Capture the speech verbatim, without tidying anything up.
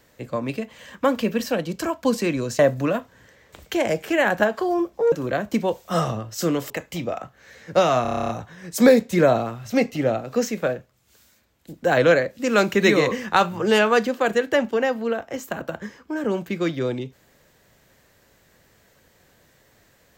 comiche, ma anche personaggi troppo seriosi. Nebula, che è creata con una natura tipo ah, sono cattiva, ah, smettila, smettila, così fai. Dai Lore, dillo anche te. Io... che a, nella maggior parte del tempo Nebula è stata una rompicoglioni.